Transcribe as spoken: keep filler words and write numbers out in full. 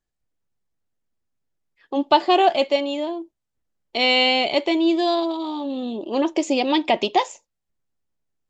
Un pájaro he tenido, eh, he tenido mm, unos que se llaman catitas.